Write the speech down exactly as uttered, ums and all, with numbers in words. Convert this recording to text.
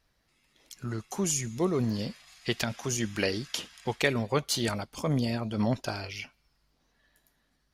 Le cousu bolognais est un cousu Blake auquel on retire la première de montage.